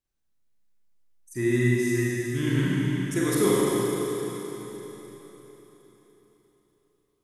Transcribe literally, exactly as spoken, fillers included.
Sei, sei. Uhum. Você gostou?